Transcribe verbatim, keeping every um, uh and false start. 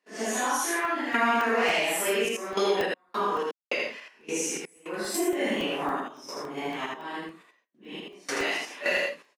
Testosterone and they're on their way. As ladies, we're a little bit complicated. Because they were sympathy hormones, or men have one.